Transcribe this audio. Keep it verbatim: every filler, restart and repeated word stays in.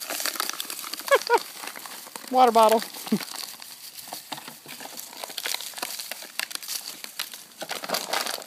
Water bottle.